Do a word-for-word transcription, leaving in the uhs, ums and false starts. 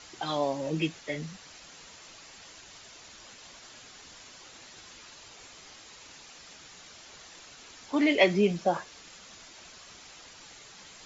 آه جدًا. كل القديم صح.